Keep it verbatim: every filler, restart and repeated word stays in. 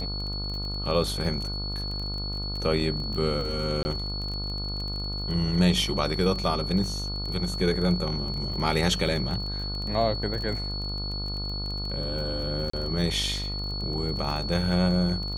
خلاص فهمتك. طيب آه، مم، ماشي، وبعد كده اطلع على فينيس. فينيس كده كده انت ما ما عليهاش كلام، ها. اه كده كده. آه، ماشي. وبعدها